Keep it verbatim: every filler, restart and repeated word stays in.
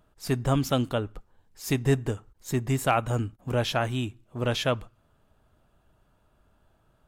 सिद्धम संकल्प, सिद्धिद्ध, सिद्धि साधन, वृषाही, वृषभ।